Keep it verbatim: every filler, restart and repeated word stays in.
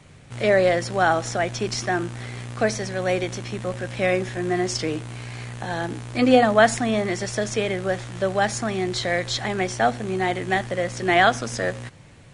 area as well. So I teach them courses related to people preparing for ministry. Um, Indiana Wesleyan is associated with the Wesleyan Church. I myself am United Methodist, and I also serve